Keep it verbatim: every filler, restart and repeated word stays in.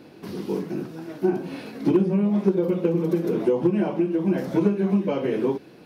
তুলে ধরার মতো ব্যাপারটা হলো যখনই আপনি যখন এক যখন পাবে লোক